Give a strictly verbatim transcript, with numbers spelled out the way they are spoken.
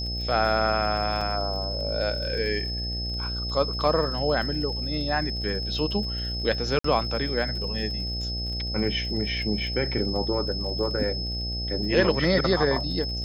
ف ق قرر ان هو يعمل له اغنيه يعني ب- بصوته ويعتذر له عن طريقه يعني بالاغنيه دي. انا مش مش مش فاكر الموضوع ده الموضوع ده يعني كان ليه هي ما الاغنيه مشكله دي مع بعض. ديت